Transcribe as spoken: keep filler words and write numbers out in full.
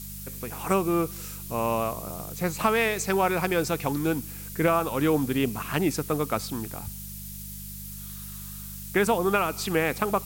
또 여러 그 어, 사회 생활을 하면서 겪는 그러한 어려움들이 많이 있었던 것 같습니다. 그래서 어느 날 아침에 창밖